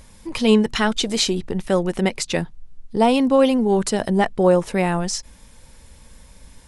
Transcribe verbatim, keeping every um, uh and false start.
Clean the pouch of the sheep and fill with the mixture. Lay in boiling water and let boil three hours.